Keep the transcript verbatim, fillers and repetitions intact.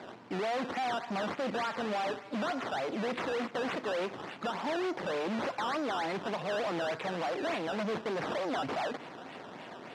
low-tech, mostly black and white website, which is basically the homepage online for the whole American right wing. I mean, it's been the same website